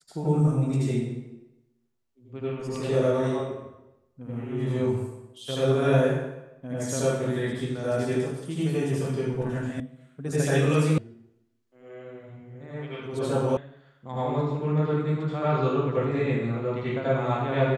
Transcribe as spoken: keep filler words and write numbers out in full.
School होनी चाहिए। बिल्कुल इसके अलावा ये ये जो चल रहा है एक्स्ट्रा करिकुलर की क्लास, ये तो ठीक है, ये सब तो इम्पोर्टेंट है, बट ये साइकोलॉजी बहुत नॉर्मल स्कूल में तो इतनी कुछ खास जरूरत पड़ती नहीं है, मतलब ठीक ठाक मार्क्स